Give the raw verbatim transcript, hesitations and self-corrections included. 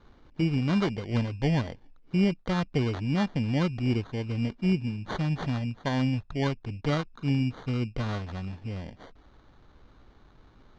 He remembered that when a boy, he had thought there was nothing more beautiful than the evening sunshine falling athwart the dark green shade boughs on the hills.